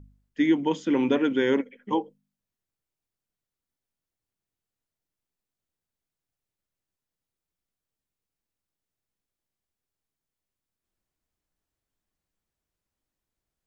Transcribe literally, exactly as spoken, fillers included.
تيجي تبص لمدرب زي يورجن كلوب.